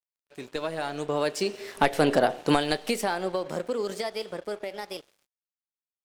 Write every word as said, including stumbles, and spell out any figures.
तेव्हा ह्या अनुभवाची आठवण करा. तुम्हाला नक्कीच हा अनुभव भरपूर ऊर्जा देईल, भरपूर प्रेरणा देईल.